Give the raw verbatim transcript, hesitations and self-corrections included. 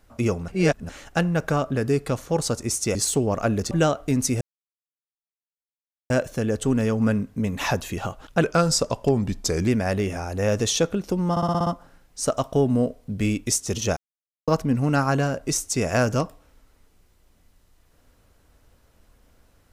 يوم هي أنك لديك فرصة استعادة الصور التي لا انتهاء ثلاثين يوما من حذفها. الآن سأقوم بالتعليم عليها على هذا الشكل، ثم سأقوم باسترجاع. اضغط من هنا على استعادة،